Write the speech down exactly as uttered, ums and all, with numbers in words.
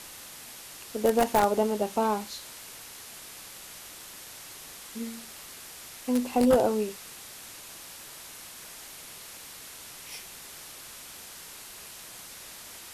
وده دفع وده ما دفعش. كانت حلوة قوي.